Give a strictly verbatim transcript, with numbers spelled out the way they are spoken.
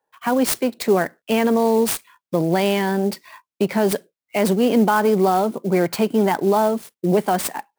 how we speak to our animals, the land, because as we embody love, we're taking that love with us